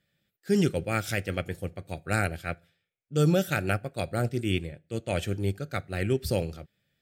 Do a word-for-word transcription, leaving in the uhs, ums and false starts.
ขึ้นอยู่กับว่าใครจะมาเป็นคนประกอบร่างนะครับโดยเมื่อขาดนักประกอบร่างที่ดีเนี่ยตัวต่อชุดนี้ก็กลับไร้รูปทรงครับ